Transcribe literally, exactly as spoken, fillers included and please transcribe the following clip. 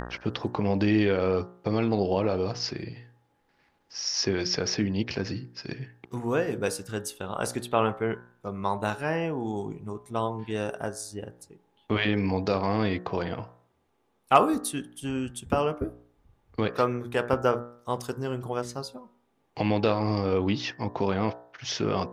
Je peux te recommander euh, pas mal d'endroits là-bas. C'est c'est c'est assez unique l'Asie. C'est Ouais, ben c'est très différent. Est-ce que tu parles un peu comme mandarin ou une autre langue euh, asiatique? oui, mandarin et coréen. Ah oui, tu, tu, tu parles un peu? Ouais. Comme capable d'entretenir une conversation? En mandarin, euh, oui. En coréen, plus euh, un